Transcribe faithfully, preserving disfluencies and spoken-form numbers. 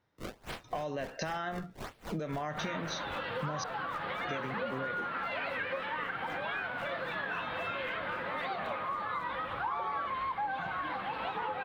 All that time, the Martians must be getting ready.